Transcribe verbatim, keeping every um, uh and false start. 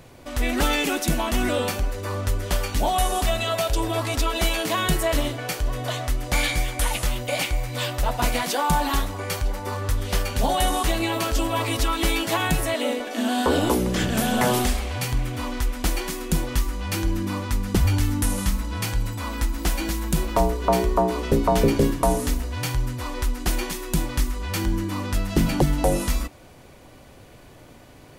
inú inú tí mo nílò mo wo gẹ́gẹ́ bó tún bó kí jọ lè ń kántẹ́lẹ̀ Papa Gajola mo wo gẹ́gẹ́ bó tún bó kí jọ lè ń kántẹ́lẹ̀